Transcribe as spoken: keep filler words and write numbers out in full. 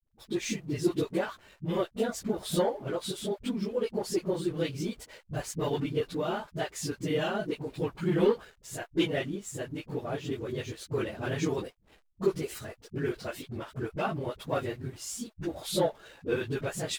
de chute des autocars, moins quinze pour cent. Alors ce sont toujours les conséquences du Brexit, passeport obligatoire, taxe T A, des contrôles plus longs, ça pénalise, ça décourage les voyages scolaires à la journée. Côté fret, le trafic marque le pas, moins trois virgule six pour cent de passages